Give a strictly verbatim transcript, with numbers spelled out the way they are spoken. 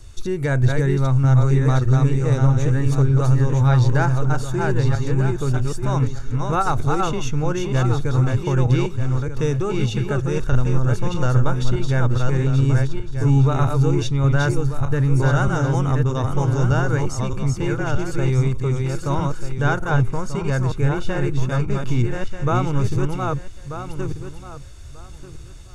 گردشگری و هنرهای مردمی اعلام شدن سال دو هزار و هجده از سوی رئیس جمهوری تاجیکستان و افزایش شمار گردشگران خارجی، تعداد شرکت‌های خدمات رسان در بخش گردشگری نیز رو به افزایش نموده است. در این باره نرمان عبدالغفارزاده رئیس کمیته رشد سیاحی تاجیکستان در کنفرانس گردشگری شهر دوشنبه که به مناسبت